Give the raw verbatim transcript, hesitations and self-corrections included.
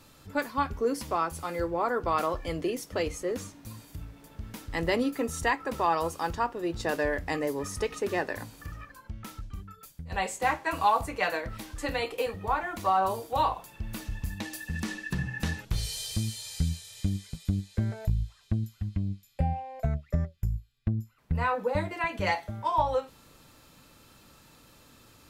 Put hot glue spots on your water bottle in these places, and then you can stack the bottles on top of each other and they will stick together. And I stacked them all together to make a water bottle wall. Now where did I get all of